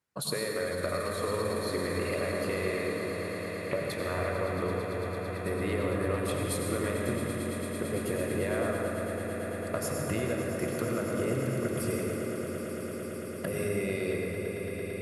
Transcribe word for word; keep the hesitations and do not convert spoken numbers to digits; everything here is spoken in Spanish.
No sé, me aventaron los ojos y me dijeran que reaccionara cuando es de día o es de noche. Y simplemente pues, me quedaría a sentir, a sentir todo el ambiente, porque eh,